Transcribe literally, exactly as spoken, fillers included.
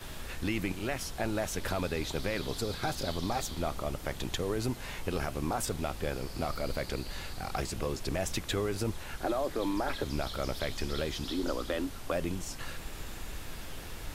leaving less and less accommodation available. So it has to have a massive knock-on effect on tourism. It'll have a massive knock-on knock-on effect on, uh, I suppose, domestic tourism, and also a massive knock-on effect in relation to, you know, events, weddings,